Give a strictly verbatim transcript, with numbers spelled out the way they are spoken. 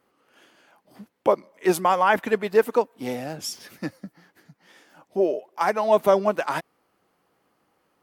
But is my life going to be difficult? Yes. Well, I don't know if I want to. I